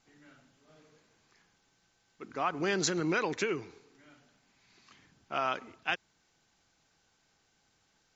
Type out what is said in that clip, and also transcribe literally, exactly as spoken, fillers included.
But God wins in the middle, too. Uh, I